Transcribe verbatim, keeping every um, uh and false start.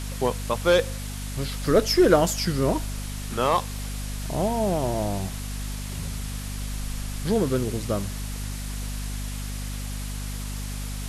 Point. Parfait. Je peux la tuer là, hein, si tu veux. Hein. Non. Oh. Bonjour ma bonne grosse dame.